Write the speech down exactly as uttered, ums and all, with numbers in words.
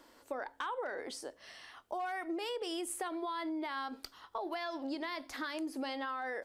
for hours. Or maybe someone, uh, oh well, you know, at times when our